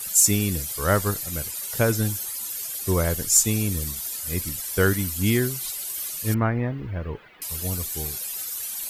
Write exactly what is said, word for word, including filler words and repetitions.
seen in forever. I met a cousin who I haven't seen in maybe thirty years in Miami. Had a, a wonderful